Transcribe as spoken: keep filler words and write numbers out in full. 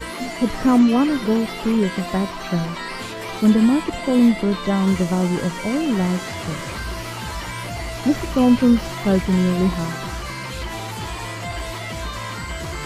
had come one of those periods of bad trade when the market falling brought down the value of all livestock. Mister Thornton's felt nearly hard.